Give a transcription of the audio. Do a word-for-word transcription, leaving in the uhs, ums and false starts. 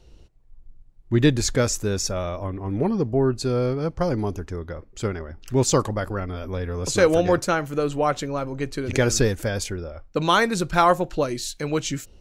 We did discuss this uh, on, on one of the boards uh, probably a month or two ago. So anyway, we'll circle back around to that later. Let's say it one more time for those watching live. We'll get to it. You got to say it faster, though. The mind is a powerful place, and what you